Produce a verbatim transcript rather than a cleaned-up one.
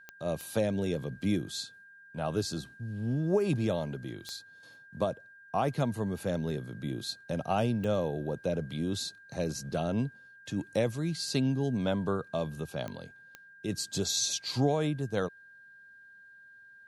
a family of abuse. Now, this is way beyond abuse, but I come from a family of abuse, and I know what that abuse has done to every single member of the family. It's destroyed their